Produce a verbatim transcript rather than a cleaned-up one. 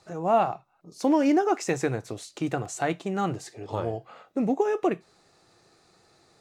はその稲垣先生のやつを聞いたのは最近なんですけれども、はい、でも僕はやっぱり